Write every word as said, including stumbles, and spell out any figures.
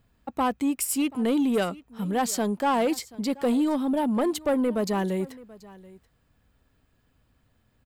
पातीक seat नहि लिअ। हमरा शंका अछि जे कहीं ओ हमरा मंच पर ने बजा लेथि।